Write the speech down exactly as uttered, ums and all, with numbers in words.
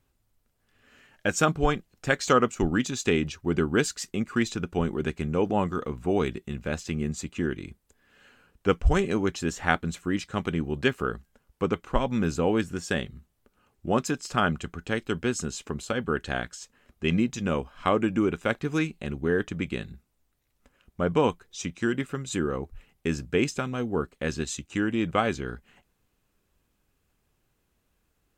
At some point, tech startups will reach a stage where their risks increase to the point where they can no longer avoid investing in security. The point at which this happens for each company will differ, but the problem is always the same. Once it's time to protect their business from cyber attacks, they need to know how to do it effectively and where to begin. My book, Security from Zero, is based on my work as a security advisor